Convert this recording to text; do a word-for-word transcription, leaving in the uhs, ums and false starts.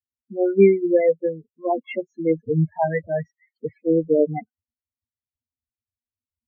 nor you where the righteous live in paradise before their next